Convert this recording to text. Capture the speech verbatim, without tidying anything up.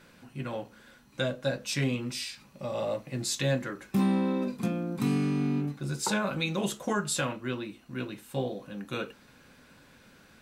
you know, that that change uh, in standard. Because it sound, I mean, those chords sound really, really full and good.